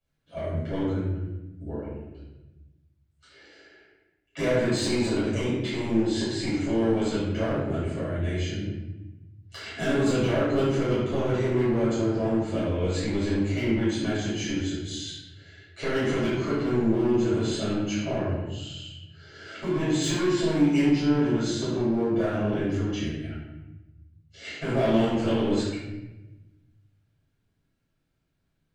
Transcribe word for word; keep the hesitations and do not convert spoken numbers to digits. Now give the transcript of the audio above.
our broken world. The Advent season of eighteen sixty-four was a dark one for our nation. And it was a dark one for the poet Henry Wadsworth Longfellow as he was in Cambridge, Massachusetts, caring for the crippling wounds of his son Charles, who had been seriously injured in a Civil War battle in Virginia. And while Longfellow was